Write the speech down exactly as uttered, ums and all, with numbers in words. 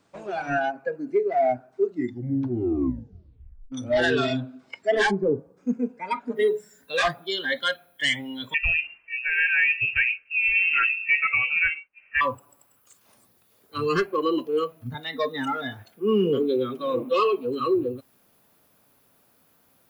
là trong truyền thuyết là ước gì cũng mua. Đây là cá lóc tiêu. Cá lóc tiêu. Cá lóc với lại có tràng khô. Không. Ăn hết con đến một luôn. Thanh ăn cơm nhà nó rồi à? Ừ. Ăn gần con. Có vụ nổi gần.